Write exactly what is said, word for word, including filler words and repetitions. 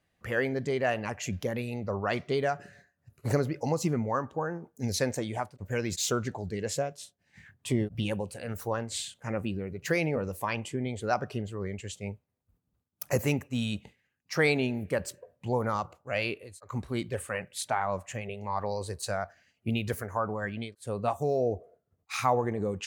Pairing the data and actually getting the right data becomes almost even more important in the sense that you have to prepare these surgical data sets to be able to influence kind of either the training or the fine tuning. So that becomes really interesting. I think the training gets blown up, right? It's a complete different style of training models. It's a, you need different hardware. You need, so the whole, how we're going to go